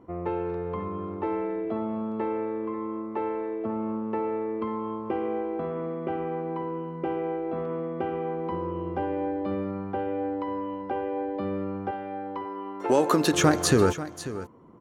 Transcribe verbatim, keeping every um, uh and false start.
Welcome to Track Tour.